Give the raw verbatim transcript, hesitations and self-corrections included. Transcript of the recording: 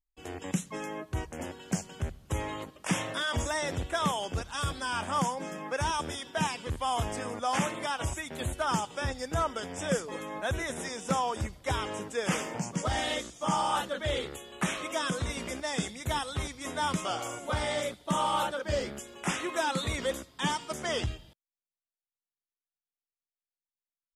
I'm glad you called, but I'm not home. But I'll be back before too long. You gotta speak your stuff and your number two. Now this is all you've got to do. Wait for the beat. You gotta leave your name, you gotta leave your number. Wait for the beat. You gotta leave it at the beat.